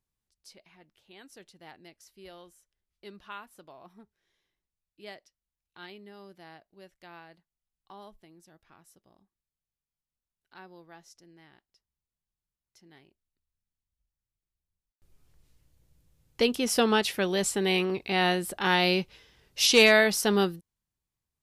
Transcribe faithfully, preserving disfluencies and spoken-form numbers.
to add cancer to that mix feels impossible. Yet I know that with God, all things are possible. I will rest in that tonight. Thank you so much for listening as I share some of